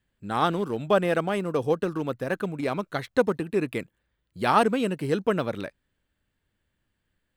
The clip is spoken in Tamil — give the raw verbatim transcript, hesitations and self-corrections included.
நானும் ரொம்ப நேரமா என்னோட ஹோட்டல் ரூம திறக்க முடியாம கஷ்டப்பட்டுகிட்டு இருக்கேன், யாருமே எனக்கு ஹெல்ப் பண்ண வரல.